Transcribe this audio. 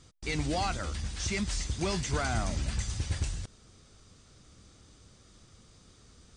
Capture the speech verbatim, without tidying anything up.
In water, chimps will drown.